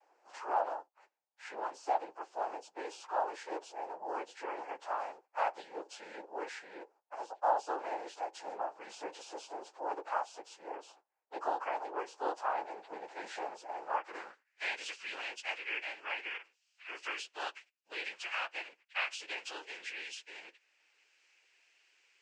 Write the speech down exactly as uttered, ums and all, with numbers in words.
Trauma. She won seven performance-based scholarships and awards during her time at the U T, where she has also managed a team of research assistants for the past six years. Nicole currently works full-time in communications and marketing, and is a freelance editor and writer. Her first book, Waiting to Happen, Accidental Injuries in